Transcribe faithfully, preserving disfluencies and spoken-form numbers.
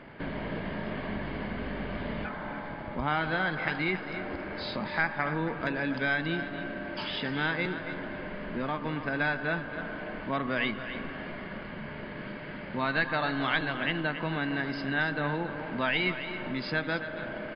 وهذا الحديث صححه الألباني الشمائل برقم ثلاثة واربعين. وذكر المعلق عندكم أن إسناده ضعيف بسبب